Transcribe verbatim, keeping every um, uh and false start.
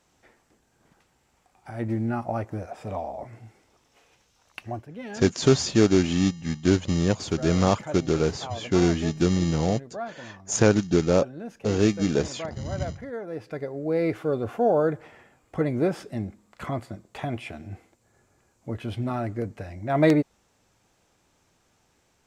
I do not like this at all. Once again, cette sociologie du devenir se démarque de la sociologie dominante, celle de la régulation. Right up here, they stuck it way further forward, putting this in constant tension, which is not a good thing. Now maybe